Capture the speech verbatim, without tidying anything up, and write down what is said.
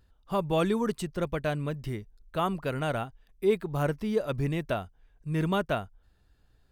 हा बॉलिवूड चित्रपटांमध्ये काम करणारा एक भारतीय अभिनेता, निर्माता